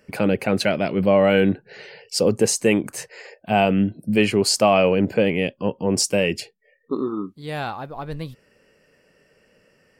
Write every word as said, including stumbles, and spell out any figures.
kind of counteract that with our own sort of distinct um, visual style in putting it on, on stage. Yeah, I've, I've been thinking